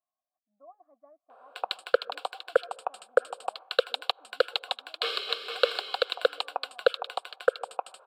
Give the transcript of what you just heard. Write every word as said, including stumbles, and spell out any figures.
दोन हजार सहाच्या